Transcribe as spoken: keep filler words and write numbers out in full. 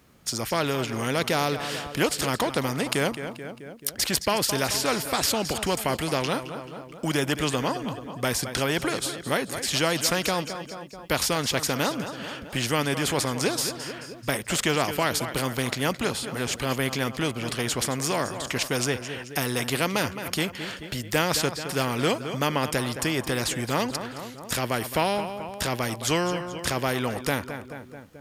Ces affaires-là, je loue un local. Puis là, tu te rends compte à un moment donné que ce qui se passe, c'est la seule façon pour toi de faire plus d'argent ou d'aider plus de monde, ben, c'est de travailler plus. Right? Si j'aide cinquante personnes chaque semaine, puis je veux en aider soixante-dix, ben, tout ce que j'ai à faire, c'est de prendre vingt clients de plus. Mais là, je prends vingt clients de plus, ben, je vais travailler soixante-dix heures, ce que je faisais allègrement. Okay? Puis dans ce temps-là, ma mentalité était la suivante. Travaille fort, travaille dur, travaille longtemps.